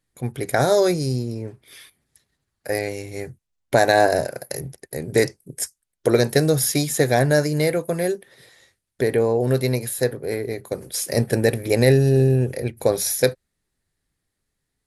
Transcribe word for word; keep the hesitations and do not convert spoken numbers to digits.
complicado y eh, para, eh, de- por lo que entiendo, sí se gana dinero con él, pero uno tiene que ser, eh, con- entender bien el, el concepto